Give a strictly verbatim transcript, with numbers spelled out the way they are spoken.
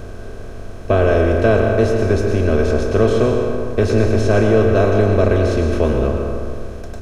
Para evitar este destino desastroso, es necesario darle un barril sin fondo.